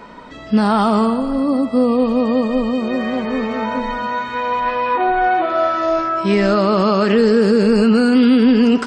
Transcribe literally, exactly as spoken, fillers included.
나오고 여름은